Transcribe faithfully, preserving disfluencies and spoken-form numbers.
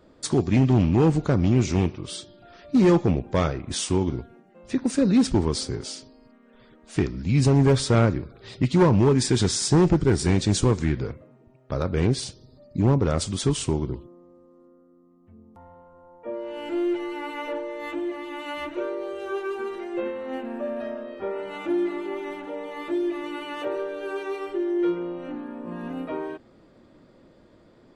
descobrindo um novo caminho juntos. E eu, como pai e sogro, fico feliz por vocês. Feliz aniversário e que o amor esteja sempre presente em sua vida. Parabéns e um abraço do seu sogro.